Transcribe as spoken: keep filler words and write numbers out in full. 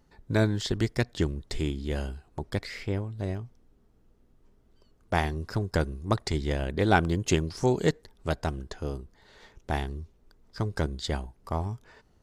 nên sẽ biết cách dùng thì giờ một cách khéo léo. Bạn không cần mất thì giờ để làm những chuyện vô ích và tầm thường. Bạn không cần giàu có